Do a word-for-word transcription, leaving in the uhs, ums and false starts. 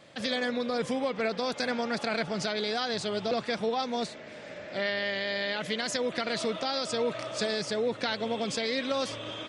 Fácil en el mundo del fútbol, pero todos tenemos nuestras responsabilidades, sobre todo los que jugamos. Eh, al final se buscan resultados, se, bus se, se busca cómo conseguirlos.